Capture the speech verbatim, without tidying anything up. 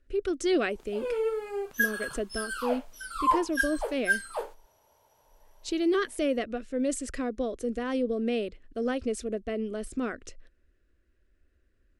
People do, I think, Margaret said thoughtfully, because we're both fair. She did not say that but for Missus Carr-Boldt's invaluable maid, the likeness would have been less marked.